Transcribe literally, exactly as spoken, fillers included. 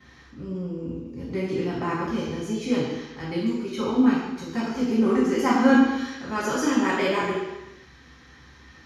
Ừm, đề nghị là bà có thể là di chuyển, à, đến một cái chỗ mà chúng ta có thể kết nối được dễ dàng hơn. Và rõ ràng là để đạt được